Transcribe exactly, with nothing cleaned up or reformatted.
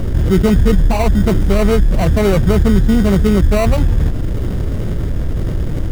We don't put thousands of servers, uh, sorry, of virtual machines on a single server.